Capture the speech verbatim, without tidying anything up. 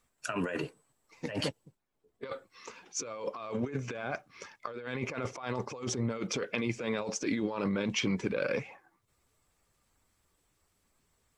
I'm ready. Thank you. Yep. So uh, with that, are there any kind of final closing notes or anything else that you want to mention today?